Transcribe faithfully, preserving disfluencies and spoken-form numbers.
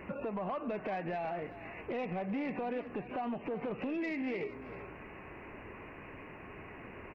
तो बहुत बचा जाए। एक हदीस और एक किस्सा मुख्तसर सुन लीजिए।